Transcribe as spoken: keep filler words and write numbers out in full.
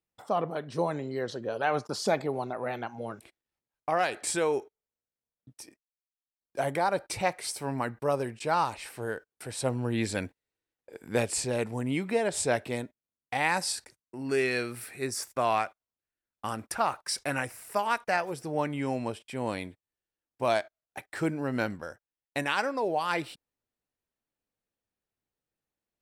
I thought about joining years ago. That was the second one that ran that morning. All right, so I got a text from my brother Josh for, for some reason that said, when you get a second, ask Liv his thought on Tux. And I thought that was the one you almost joined, but I couldn't remember. And I don't know why. He-